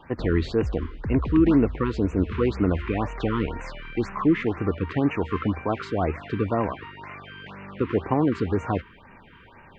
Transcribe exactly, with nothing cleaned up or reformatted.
planetary system, including the presence and placement of gas giants, is crucial to the potential for complex life to develop. The proponents of this hypothesis